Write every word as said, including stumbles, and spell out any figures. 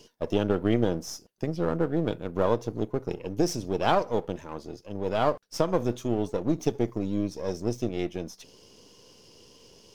at the under agreements, things are under agreement relatively quickly. And this is without open houses and without some of the tools that we typically use as listing agents to